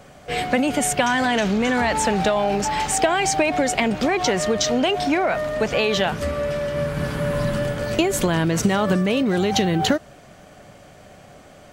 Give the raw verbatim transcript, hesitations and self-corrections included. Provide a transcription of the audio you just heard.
Beneath a skyline of minarets and domes, skyscrapers and bridges which link Europe with Asia. Islam is now the main religion in Turkey.